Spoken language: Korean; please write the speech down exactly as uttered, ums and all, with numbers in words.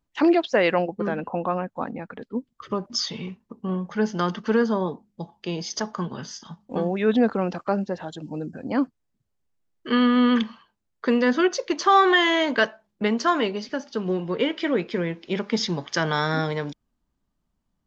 삼겹살 이런 거보다는 응, 건강할 거 아니야, 그래도. 그렇지. 응, 그래서 나도 그래서 먹기 시작한 거였어. 어, 응. 요즘에 그러면 닭가슴살 자주 먹는 편이야? 음, 근데 솔직히 처음에, 그니까 맨 처음에 얘기 시켰을 때 뭐, 뭐 일 킬로그램, 이 킬로그램 이렇게씩 먹잖아. 그냥